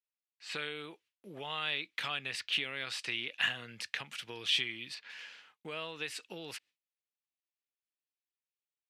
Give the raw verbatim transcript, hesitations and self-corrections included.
So why kindness, curiosity, and comfortable shoes? Well, this all